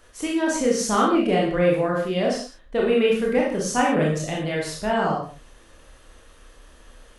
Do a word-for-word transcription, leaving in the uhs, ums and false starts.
Sing us his song again, brave Orpheus, that we may forget the sirens and their spell.